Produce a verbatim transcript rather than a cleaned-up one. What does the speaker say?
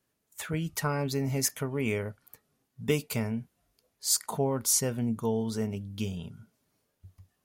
Three times in his career, Beacon scored seven goals in a game.